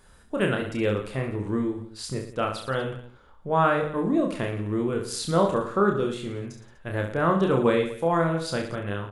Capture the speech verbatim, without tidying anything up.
What an idea of a kangaroo, sniffed Dot's friend. Why, a real kangaroo would have smelt or heard those humans and have bounded away far out of sight by now.